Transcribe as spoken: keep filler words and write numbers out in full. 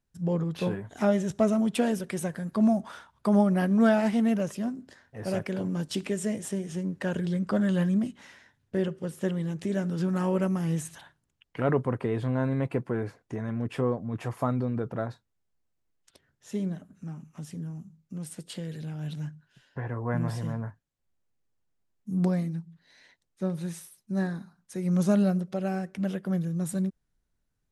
Sí, Boruto, a veces pasa mucho eso, que sacan como, como una nueva generación para que los exacto. más chiques se, se, se encarrilen con el anime, pero pues terminan tirándose una obra maestra. Claro, porque es un anime que pues tiene mucho, mucho fandom detrás. Sí, no, no, así no, no está chévere, la verdad. Pero bueno, No sé. Jimena, Bueno, entonces, nada, seguimos hablando para que me recomiendes más anime.